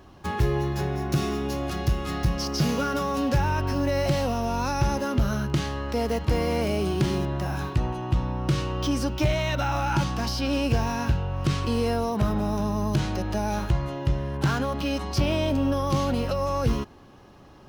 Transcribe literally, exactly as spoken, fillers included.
父は飲んだくれはわがまって出ていた。気づけば私が家を守ってた。あのキッチンの匂い